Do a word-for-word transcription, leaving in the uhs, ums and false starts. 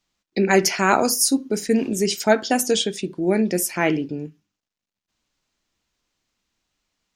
Im Altarauszug befinden sich vollplastische Figuren des hl.